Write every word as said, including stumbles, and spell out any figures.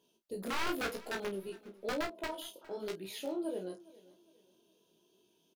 De grûn wurdt de kommende wiken oanpast om de bysûndere natuer te belibjen.